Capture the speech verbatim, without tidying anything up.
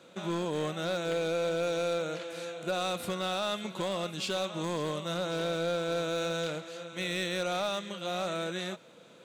بونه دفنم کن شبونه میرم غریب